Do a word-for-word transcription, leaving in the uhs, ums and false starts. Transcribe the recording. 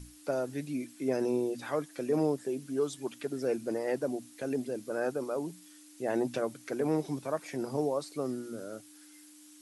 حتى فيديو يعني تحاول تكلمه تلاقيه بيظبط كده زي البني آدم وبيتكلم زي البني آدم قوي. يعني انت لو بتكلمه ممكن متعرفش ان هو اصلا